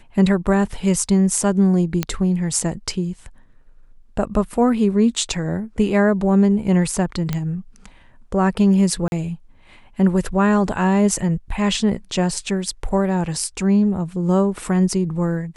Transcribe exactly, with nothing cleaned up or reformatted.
and her breath hissed in suddenly between her set teeth. But before he reached her, the Arab woman intercepted him, blocking his way, and with wild eyes and passionate gestures poured out a stream of low, frenzied words.